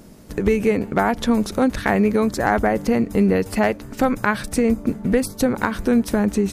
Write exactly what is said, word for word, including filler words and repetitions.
wegen Wartungs- und Reinigungsarbeiten in der Zeit vom achtzehnten bis zum achtundzwanzigsten